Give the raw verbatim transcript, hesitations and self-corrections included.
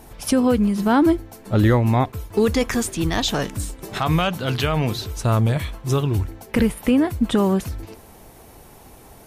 Сьогодні з вами اليوم Ute Christina Scholz, محمد الجاموس, سامح زغلول, Кристина Джолос.